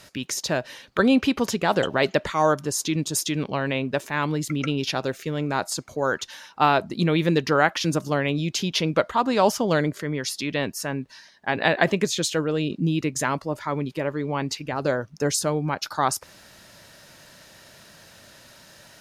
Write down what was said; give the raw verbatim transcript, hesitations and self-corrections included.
speaks to bringing people together, right? The power of the student to student learning, the families meeting each other, feeling that support, uh, you know, even the directions of learning, you teaching, but probably also learning from your students. And And I think it's just a really neat example of how when you get everyone together, there's so much cross